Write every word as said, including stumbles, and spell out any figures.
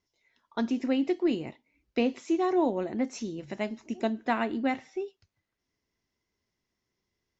Ond i ddweud y gwir, beth sydd ar ôl yn y tŷ fyddai'n ddigon da i werthu?